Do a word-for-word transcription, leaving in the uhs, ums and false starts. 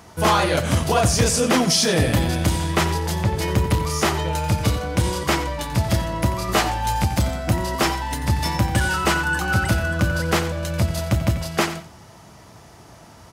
Fire, what's your solution?